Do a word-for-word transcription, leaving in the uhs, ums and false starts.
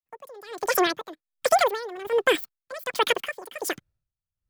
We're putting them down at the desk where I put them. I think I was wearing them when I was on the bus. Then I stopped for a cup of coffee at the coffee shop.